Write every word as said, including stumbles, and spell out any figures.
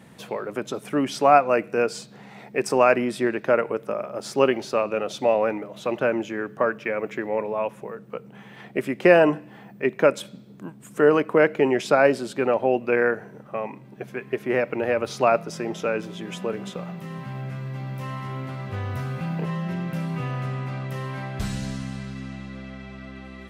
for it. If it's a through slat like this, it's a lot easier to cut it with a, a slitting saw than a small end mill. Sometimes your part geometry won't allow for it, but if you can, it cuts fairly quick and your size is going to hold there um, if, it, if you happen to have a slat the same size as your slitting saw.